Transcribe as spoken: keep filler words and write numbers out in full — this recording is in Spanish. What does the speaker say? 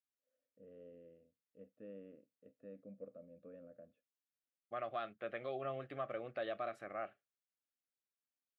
eh, este, este comportamiento hoy en la cancha. Bueno, Juan, te tengo una última pregunta ya para cerrar.